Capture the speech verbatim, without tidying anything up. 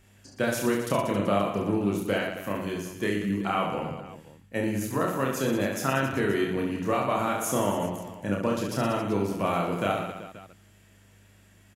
That's Rick talking about The Ruler's Back from his debut album. And he's referencing that time period when you drop a hot song and a bunch of time goes by without